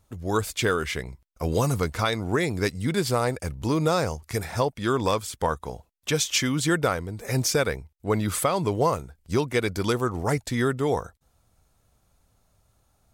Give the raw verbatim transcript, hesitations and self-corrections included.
worth cherishing. A one-of-a-kind ring that you design at Blue Nile can help your love sparkle. Just choose your diamond and setting. When you've found the one, you'll get it delivered right to your door.